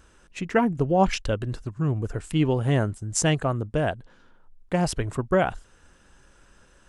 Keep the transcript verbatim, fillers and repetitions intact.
She dragged the washtub into the room with her feeble hands and sank on the bed, gasping for breath.